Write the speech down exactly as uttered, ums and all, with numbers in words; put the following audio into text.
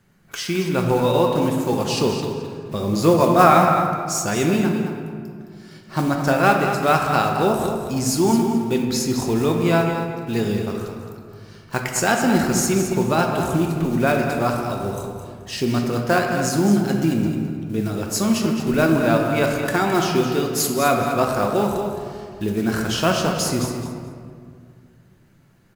הקשיב להוראות המפורשות. ברמזור הבא, סע ימינה. המטרה בטווח הארוך, איזון בין פסיכולוגיה לרווח. הקצאת הנכסים קובעת תוכנית פעולה לטווח ארוך, שמטרתה איזון עדין בין הרצון של כולנו להרוויח כמה שיותר תשואה בטווח הארוך, לבין החשש הפסיכולוגי.